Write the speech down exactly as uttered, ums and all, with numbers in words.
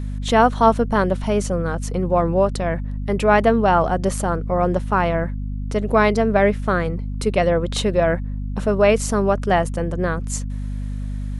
Shelve half a pound of hazelnuts in warm water and dry them well at the sun or on the fire. Then grind them very fine, together with sugar, of a weight somewhat less than the nuts.